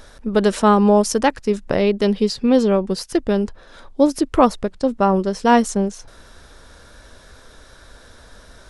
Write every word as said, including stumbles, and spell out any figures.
But a far more seductive bait than his miserable stipend was the prospect of boundless license.